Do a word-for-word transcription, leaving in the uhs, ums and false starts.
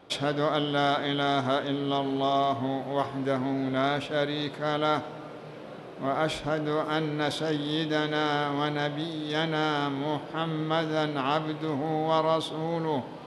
أشهد أن لا إله إلا الله وحده لا شريك له وأشهد أن سيدنا ونبينا محمدًا عبده ورسوله